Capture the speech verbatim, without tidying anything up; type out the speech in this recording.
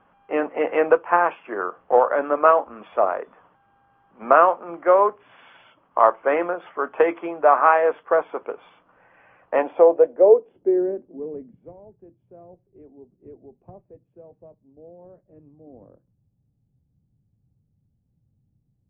in, in, in the pasture or in the mountainside. Mountain goats are famous for taking the highest precipice. And so the goat spirit will exalt itself, it will, it will puff itself up more and more.